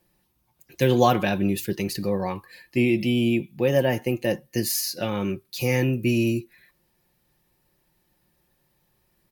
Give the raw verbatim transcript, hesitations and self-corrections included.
there's a lot of avenues for things to go wrong. The the way that I think that this um, can be